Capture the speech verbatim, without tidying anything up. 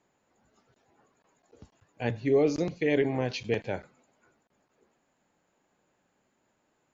And he wasn't faring much better.